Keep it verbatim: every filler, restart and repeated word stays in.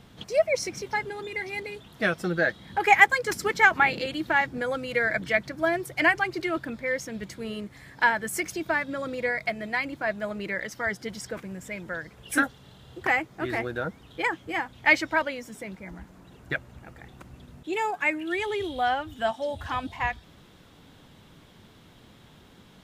Do you have your sixty-five millimeter handy? Yeah, it's in the bag. Okay, I'd like to switch out my eighty-five millimeter objective lens, and I'd like to do a comparison between uh, the sixty-five millimeter and the ninety-five millimeter as far as digiscoping the same bird. Sure. Okay, okay. Easily done? Yeah, yeah. I should probably use the same camera. Yep. Okay. You know, I really love the whole compact